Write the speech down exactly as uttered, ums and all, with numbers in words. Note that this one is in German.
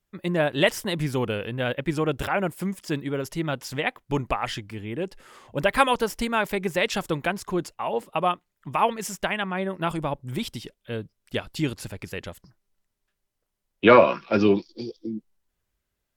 in der letzten Episode, in der Episode dreihundertfünfzehn, über das Thema Zwergbuntbarsche geredet. Und da kam auch das Thema Vergesellschaftung ganz kurz auf. Aber warum ist es deiner Meinung nach überhaupt wichtig, äh, ja, Tiere zu vergesellschaften? Ja, also